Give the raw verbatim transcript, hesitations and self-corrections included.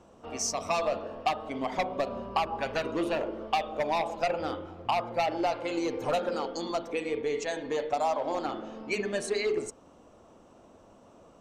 आपकी सखावत, आपकी मोहब्बत, आपका दरगुजर, आपका माफ़ करना, आपका अल्लाह के लिए धड़कना, उम्मत के लिए बेचैन बेकरार होना, इनमें से एक